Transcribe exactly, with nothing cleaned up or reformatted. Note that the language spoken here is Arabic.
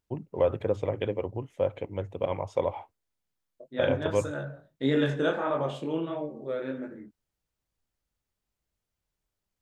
وبعد كده صلاح جه ليفربول فكملت بقى مع صلاح. يعني نفس، فيعتبر هي الاختلاف على برشلونة وريال مدريد.